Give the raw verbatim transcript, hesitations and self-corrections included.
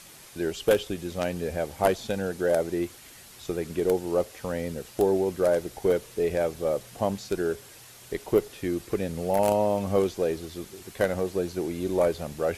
They're especially designed to have high center of gravity so they can get over rough terrain. They're four-wheel drive equipped. They have uh, pumps that are equipped to put in long hose lays. This is the kind of hose lays that we utilize on brush